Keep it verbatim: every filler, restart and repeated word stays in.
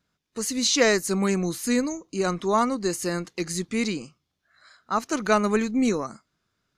Посвящается моему сыну и Антуану де Сент-Экзюпери. Автор Ганова Людмила.